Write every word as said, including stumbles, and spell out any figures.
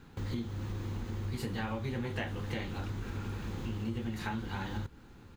พี่พี่สัญญาว่าพี่จะไม่แตะรถแกอีกแล้วนี่จะเป็นครั้งสุดท้ายแล้ว